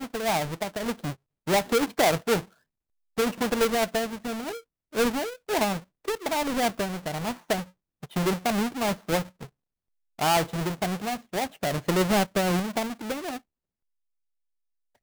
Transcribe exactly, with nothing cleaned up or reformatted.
Eu falei, ah, vou tacar ele aqui. E aqueles caras, pô, se eles contra Leviatã essa semana, eles vão, porra, quebrar o Leviatã, cara, na fé. O time dele tá muito mais forte, pô. Ah, o time dele tá muito mais forte, cara. Esse Leviatã aí não tá muito bem, não.